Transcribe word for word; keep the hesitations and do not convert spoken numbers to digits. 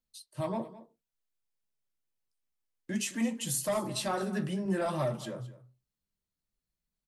Tamam. üç bin üç yüz, tam içeride de bin lira harca.